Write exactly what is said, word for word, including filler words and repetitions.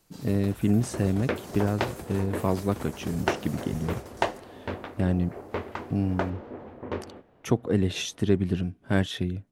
e, filmi sevmek biraz e, fazla kaçıyormuş gibi geliyor. Yani hmm, çok eleştirebilirim her şeyi.